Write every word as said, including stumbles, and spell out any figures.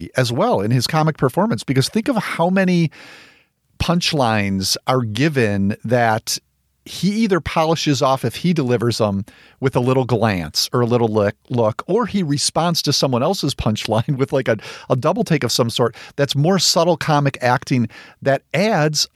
as well in his comic performance, because think of how many punchlines are given that he either polishes off if he delivers them with a little glance or a little look, look, or he responds to someone else's punchline with like a, a double take of some sort. That's more subtle comic acting that adds